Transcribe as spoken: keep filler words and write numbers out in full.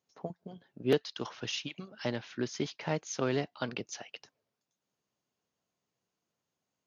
Punkten wird durch Verschieben einer Flüssigkeitssäule angezeigt.